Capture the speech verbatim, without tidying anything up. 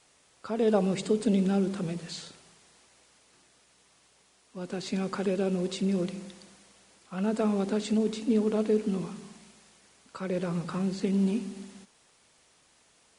彼らも一つになるためです。私が彼らのうちにおり、あなたが私のうちにおられるのは、彼らが完全に